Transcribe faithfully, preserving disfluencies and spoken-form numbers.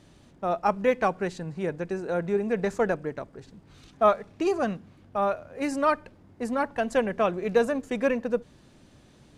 uh, update operation here, that is uh, during the deferred update operation. Uh, T one uh, is not is not concerned at all. It does not figure into the